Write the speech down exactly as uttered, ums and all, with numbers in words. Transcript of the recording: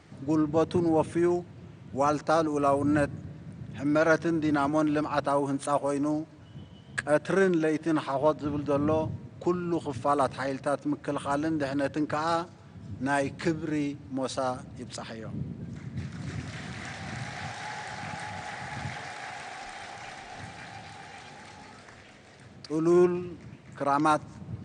ጉልበቱን ወፊዩ ዋልታል ኡላውነት ሕመረትን ዲናሞን ልምዓታው ህንጻ ኮይኑ ቀትርን ለይትን ሓወት ዝብል ዘሎ ኩሉ ክፋላት ሓይልታት ምክልኻልን ድሕነትን ከዓ ናይ ክብሪ ሞሳ ይብጻሕዮ ጥሉል ክራማት